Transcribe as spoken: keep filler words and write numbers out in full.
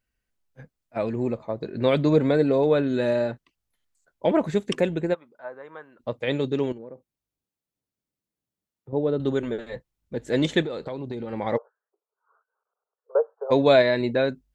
اقوله لك حاضر. نوع الدوبرمان اللي هو ال... عمرك ما شفت كلب كده بيبقى دايما قاطعين له ديله من ورا؟ هو ده الدوبرمان. ما تسالنيش ليه بيقطعوا له ديله، انا ما اعرفش. هو يعني ده